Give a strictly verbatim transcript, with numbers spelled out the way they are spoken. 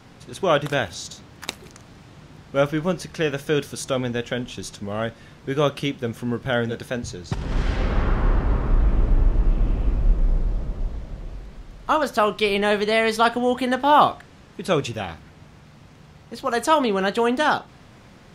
It's what I do best. Well, if we want to clear the field for storming their trenches tomorrow, we've got to keep them from repairing their defences. I was told getting over there is like a walk in the park. Who told you that? It's what they told me when I joined up.